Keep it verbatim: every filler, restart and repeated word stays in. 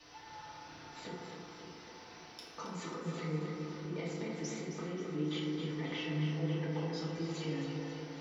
Consequently, we expect to see great reach infection over the course of this journey.